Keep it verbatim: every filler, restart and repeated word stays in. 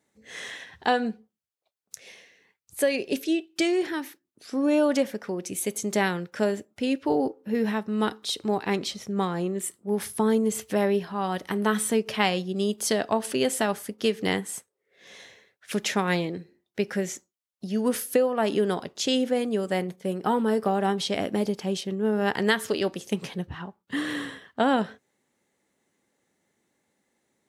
um, so if you do have real difficulty sitting down, because people who have much more anxious minds will find this very hard, and that's okay. You need to offer yourself forgiveness for trying, because you will feel like you're not achieving. You'll then think, oh my God, I'm shit at meditation. And that's what you'll be thinking about. Oh.